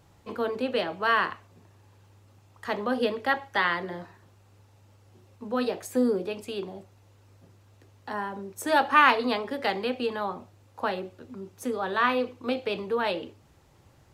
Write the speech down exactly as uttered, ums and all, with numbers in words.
เป็นคนที่แบบว่าขันบ่เห็นกับตานะบ่อยากซื้อจังซี่นะเสื้อผ้าอีหยังคือกันเด้พี่น้องข่อยซื้อออนไลน์ไม่เป็นด้วย